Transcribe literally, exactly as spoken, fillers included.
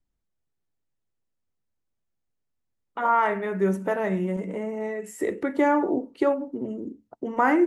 Ai, meu Deus, peraí. É, é, se- porque é o que eu, o mais